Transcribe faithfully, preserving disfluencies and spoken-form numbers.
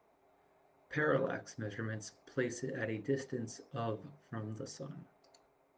Parallax measurements place it at a distance of from the Sun.